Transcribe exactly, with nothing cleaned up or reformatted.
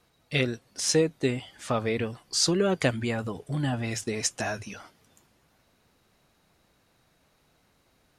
El C. D. Fabero solo ha cambiado una vez de estadio.